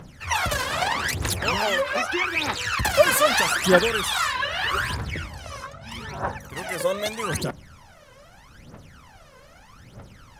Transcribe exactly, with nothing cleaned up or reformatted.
¡Ay, son chasqueadores! Creo que son mendigos.